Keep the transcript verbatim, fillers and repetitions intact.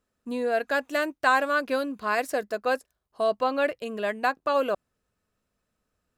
न्युयॉर्कांतल्यान तारवां घेवन भायर सरतकच हो पंगड इंग्लंडाक पावलो.